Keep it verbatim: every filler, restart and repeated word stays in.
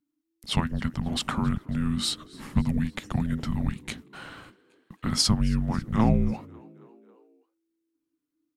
so I can get the most current news for the week going into the week. As some of you might know,